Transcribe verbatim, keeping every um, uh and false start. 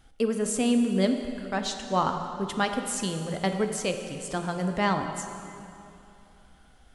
It was the same limp, crushed walk which Mike had seen when Edward's safety still hung in the balance.